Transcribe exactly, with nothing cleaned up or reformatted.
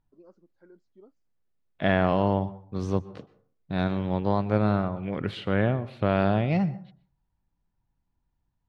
ودي اصلا كنت بتحل ام سي كيو بس. اه آه، بالظبط. يعني الموضوع عندنا مقرف شوية فيعني